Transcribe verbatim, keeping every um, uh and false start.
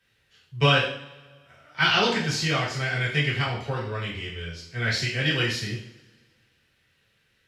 But I, I look at the Seahawks and I, and I think of how important the running game is, and I see Eddie Lacy,